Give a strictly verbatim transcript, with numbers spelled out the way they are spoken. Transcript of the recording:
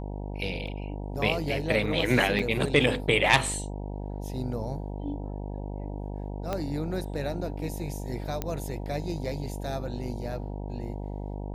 eh, no, de, de tremenda, de que no te lo esperás. Sí, no. No, y uno esperando a que ese, ese jaguar se calle y ahí está, ya